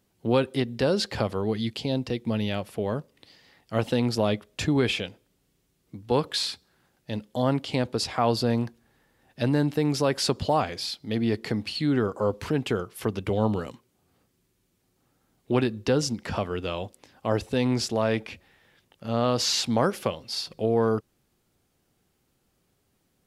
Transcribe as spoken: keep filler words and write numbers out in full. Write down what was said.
What it does cover, what you can take money out for, are things like tuition, books, and on-campus housing, and then things like supplies, maybe a computer or a printer for the dorm room. What it doesn't cover, though, are things like uh, smartphones or